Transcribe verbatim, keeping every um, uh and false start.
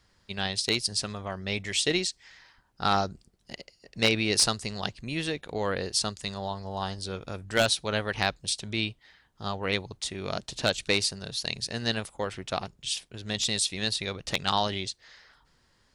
United States in some of our major cities. Uh, maybe it's something like music, or it's something along the lines of, of dress, whatever it happens to be. Uh, we're able to uh, to touch base in those things. And then, of course, we talked, just was mentioning this a few minutes ago, but technologies.